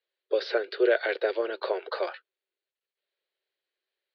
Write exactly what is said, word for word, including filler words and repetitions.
با سنتور اردوان کامکار